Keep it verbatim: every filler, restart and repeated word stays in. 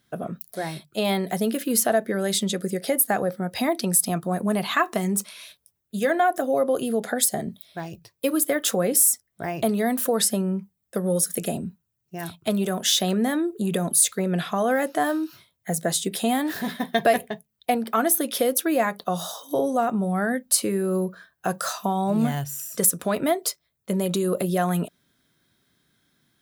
of them. Right. And I think if you set up your relationship with your kids that way from a parenting standpoint, when it happens, you're not the horrible, evil person. Right. It was their choice. Right. And you're enforcing the rules of the game. Yeah. And you don't shame them. You don't scream and holler at them as best you can. But, and honestly, kids react a whole lot more to a calm yes. disappointment than they do a yelling